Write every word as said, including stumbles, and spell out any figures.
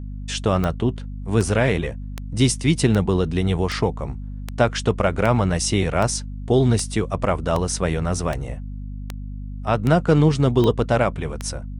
Что она тут, в Израиле, действительно было для него шоком, так что программа на сей раз полностью оправдала свое название. Однако нужно было поторапливаться,